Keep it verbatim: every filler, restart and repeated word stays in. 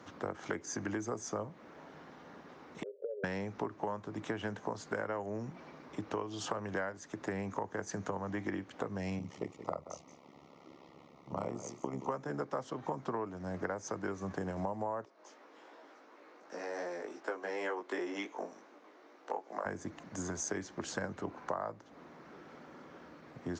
da flexibilização e também por conta de que a gente considera um e todos os familiares que têm qualquer sintoma de gripe também infectados. Mas, por enquanto, ainda está sob controle, né? Graças a Deus não tem nenhuma morte. É, e também a U T I com um pouco mais de dezesseis por cento ocupado. Isso